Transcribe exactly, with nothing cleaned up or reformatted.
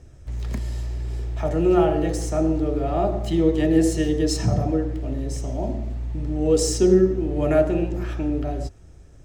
하루는 알렉산더가 디오게네스에게 사람을 보내서 무엇을 원하든 한 가지